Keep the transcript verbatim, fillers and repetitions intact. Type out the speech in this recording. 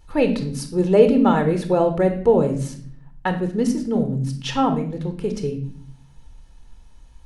acquaintance with Lady Myrie's well-bred boys, and with Missus Norman's charming little Kitty.